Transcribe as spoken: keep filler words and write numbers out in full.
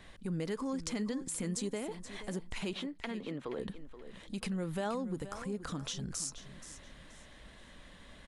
Your medical attendant sends you there as a patient and an invalid. You can revel with a clear conscience.